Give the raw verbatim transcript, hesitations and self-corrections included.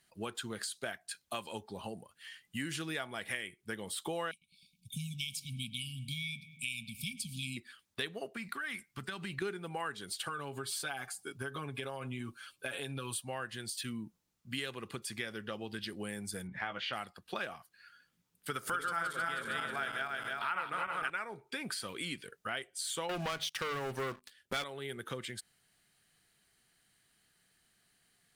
what to expect of Oklahoma. Usually I'm like, hey, they're going to score it. That's going to be darn good. And defensively, they won't be great, but they'll be good in the margins, turnovers, sacks. They're going to get on you in those margins to be able to put together double-digit wins and have a shot at the playoff. For the first time, again, like, like, I don't know, and I don't think so either, right? So much turnover, not only in the coaching